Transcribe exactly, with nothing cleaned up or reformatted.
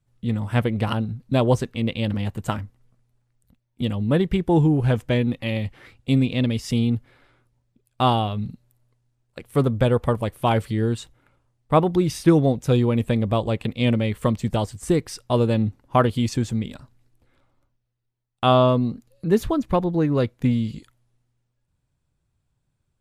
you know, haven't gotten, that wasn't into anime at the time. You know, many people who have been uh, in the anime scene, um, like for the better part of like five years, probably still won't tell you anything about like an anime from two thousand six other than Haruhi Suzumiya. Um, this one's probably like the